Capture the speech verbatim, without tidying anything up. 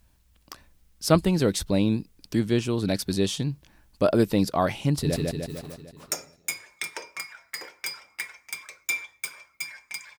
Some things are explained through visuals and exposition, but other things are hinted at.